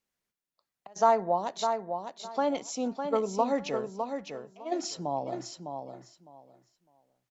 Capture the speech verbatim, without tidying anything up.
As I watched, I watched, the planet seemed to grow larger, larger, and smaller, and smaller.